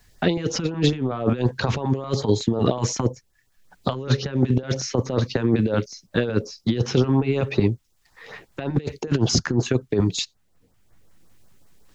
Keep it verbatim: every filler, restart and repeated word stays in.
Ben yatırımcıyım abi. Ben kafam rahat olsun. Ben al sat. Alırken bir dert, satarken bir dert. Evet, yatırımımı yapayım. Ben beklerim. Sıkıntı yok benim için.